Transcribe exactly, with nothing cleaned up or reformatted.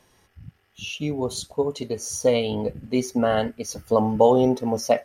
She was quoted as saying, "This man is a flamboyant homosexual".